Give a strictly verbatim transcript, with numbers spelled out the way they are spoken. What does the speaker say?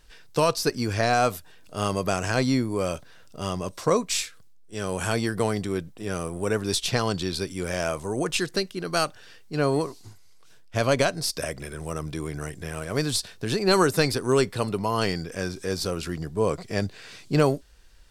thoughts that you have um, about how you uh, um, approach, you know, how you're going to, you know, whatever this challenge is that you have, or what you're thinking about, you know, have I gotten stagnant in what I'm doing right now? I mean, there's there's a number of things that really come to mind as as I was reading your book. And, you know,